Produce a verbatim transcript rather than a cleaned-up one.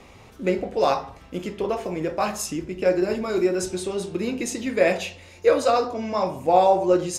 bem popular, em que toda a família participa e que a grande maioria das pessoas brinca e se diverte, e é usado como uma válvula de